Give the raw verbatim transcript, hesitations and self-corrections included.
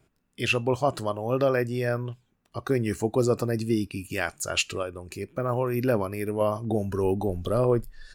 és abból hatvan oldal egy ilyen, a könnyű fokozaton egy végigjátszás tulajdonképpen, ahol így le van írva gombról gombra, hogy